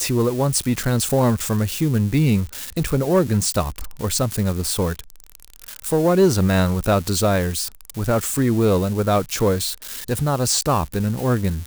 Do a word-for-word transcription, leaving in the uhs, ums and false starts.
he will at once be transformed from a human being into an organ stop or something of the sort. For what is a man without desires, without free will and without choice, if not a stop in an organ?